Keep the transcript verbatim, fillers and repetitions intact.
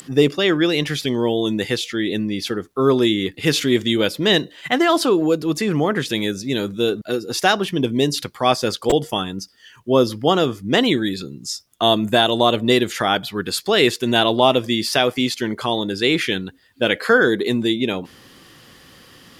they play a really interesting role in the history, in the sort of early history of the U S Mint. And they also, what, what's even more interesting is, you know, the establishment of mints to process gold finds was one of many reasons um, that a lot of native tribes were displaced, and that a lot of the southeastern colonization that occurred in the, you know,